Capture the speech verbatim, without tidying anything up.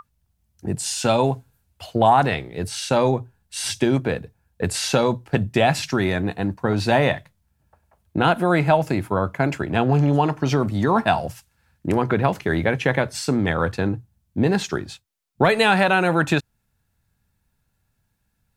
It's so plodding. It's so stupid. It's so pedestrian and prosaic. Not very healthy for our country. Now, when you want to preserve your health and you want good health care, you got to check out Samaritan Ministries. Right now, head on over to